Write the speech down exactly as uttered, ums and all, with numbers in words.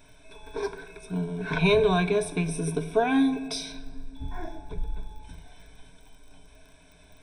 So the handle, I guess, faces the front.